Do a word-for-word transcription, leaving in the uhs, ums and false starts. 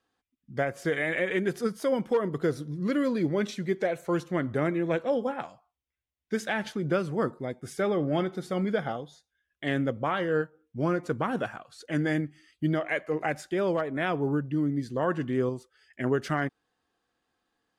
That's it. And, and it's, it's so important because literally once you get that first one done, you're like, oh, wow, this actually does work. Like the seller wanted to sell me the house and the buyer wanted to buy the house. And then, you know, at the, at scale right now where we're doing these larger deals and we're trying